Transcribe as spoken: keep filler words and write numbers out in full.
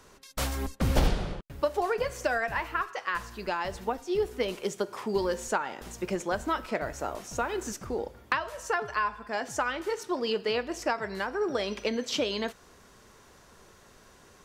Before we get started, I have to ask you guys, what do you think is the coolest science? Because let's not kid ourselves, science is cool. Out in South Africa, scientists believe they have discovered another link in the chain of